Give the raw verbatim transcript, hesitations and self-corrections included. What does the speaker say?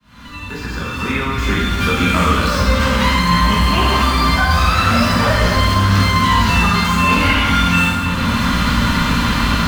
This is a real treat for the owners.